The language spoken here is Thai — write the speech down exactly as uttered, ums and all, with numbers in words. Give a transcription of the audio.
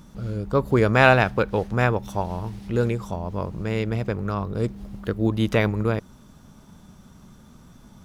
เออก็คุยกับแม่แล้วแหละเปิดอกแม่บอกขอเรื่องนี้ขอบอกไม่ไม่ให้ไปเมืองนอกเอ้ยแต่กูดีใจกับมึงด้วย